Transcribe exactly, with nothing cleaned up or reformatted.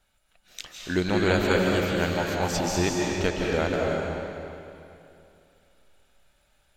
Le nom de la famille est finalement francisé Cadoudal.